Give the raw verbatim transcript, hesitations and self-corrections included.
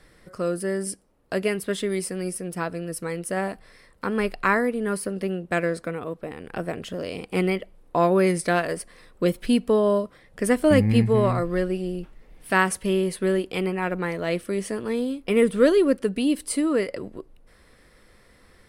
closes, again, especially recently since having this mindset, I'm like, I already know something better is going to open eventually. And it always does with people, because I feel like mm-hmm. people are really fast-paced, really in and out of my life recently. And it was really with the beef too. It,